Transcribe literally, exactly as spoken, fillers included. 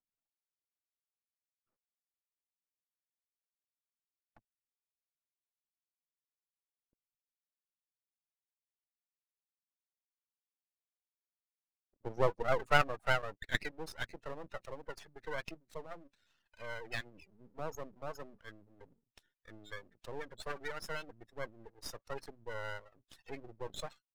بالضبط، أيوه فاهمك، فاهمك، أكيد بُص، أكيد طالما أنت طالما أنت بتحب كده أكيد طبعًا آآ يعني معظم معظم ال ال الطريقة اللي أنت بتتفرّج بيها مثلًا بتبقى ال الsubtitle English برضه صح؟